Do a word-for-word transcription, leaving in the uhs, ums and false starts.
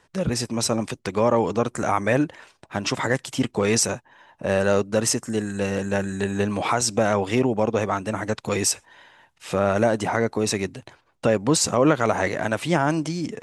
درست مثلا في التجارة وإدارة الأعمال، هنشوف حاجات كتير كويسة. آه، لو درست لل- لل- للمحاسبة أو غيره برضه هيبقى عندنا حاجات كويسة. فلا دي حاجة كويسة جدا. طيب بص هقول لك على حاجة. أنا في عندي